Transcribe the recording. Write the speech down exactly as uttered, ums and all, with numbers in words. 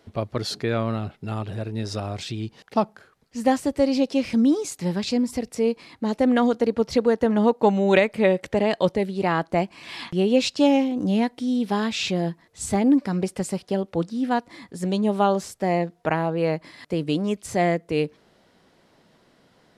paprsky a ona nádherně září. Tak. Zdá se tedy, že těch míst ve vašem srdci máte mnoho, tedy potřebujete mnoho komůrek, které otevíráte. Je ještě nějaký váš sen, kam byste se chtěl podívat? Zmiňoval jste právě ty vinice, ty